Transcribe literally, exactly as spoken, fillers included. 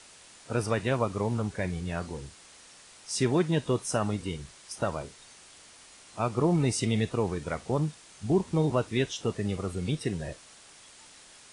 разводя в огромном камине огонь. Сегодня тот самый день, вставай. Огромный семиметровый дракон буркнул в ответ что-то невразумительное,